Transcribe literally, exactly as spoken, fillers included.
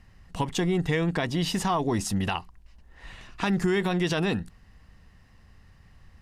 법적인 대응까지 시사하고 있습니다. 한 교회 관계자는